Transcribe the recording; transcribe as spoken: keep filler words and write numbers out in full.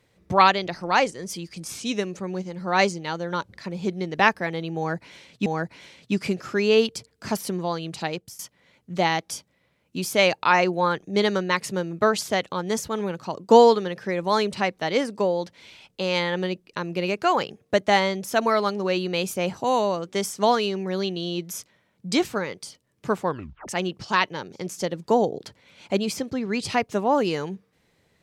brought into Horizon, so you can see them from within Horizon now. They're not kind of hidden in the background anymore. You, you can create custom volume types that you say, I want minimum, maximum, burst set on this one. I'm going to call it gold. I'm going to create a volume type that is gold, and I'm going to I'm going to get going. But then somewhere along the way, you may say, oh, this volume really needs different performance. I need platinum instead of gold. And you simply retype the volume